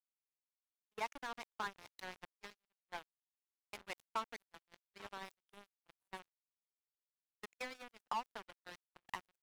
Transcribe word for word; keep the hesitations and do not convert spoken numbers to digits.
The economic climate during a period of growth in which property owners realize a gain from selling. The period is also referred to as a